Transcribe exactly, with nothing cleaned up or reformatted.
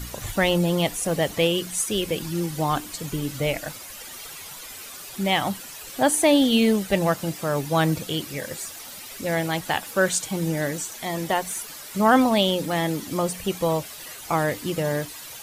framing it so that they see that you want to be there. Now, let's say you've been working for one to eight years. You're in like that first ten years, and that's normally when most people are either